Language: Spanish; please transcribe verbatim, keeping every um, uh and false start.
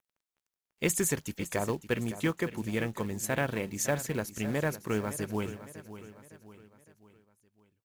Este certificado permitió que pudieran comenzar a realizarse las primeras pruebas de vuelo.